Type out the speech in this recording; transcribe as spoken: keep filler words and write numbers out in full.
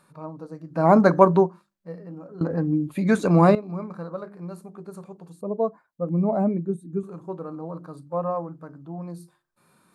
طبعا ممتازة جدا. عندك برضو آه، ال- ال- في جزء مهم مهم، خلي بالك الناس ممكن تنسى تحطه في السلطة، رغم ان هو اهم جزء، جزء الخضرة اللي هو الكزبرة والبقدونس.